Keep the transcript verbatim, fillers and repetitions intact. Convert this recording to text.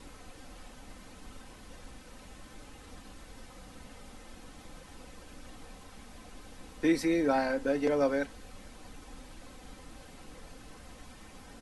Sí, sí, la, la he llegado a ver.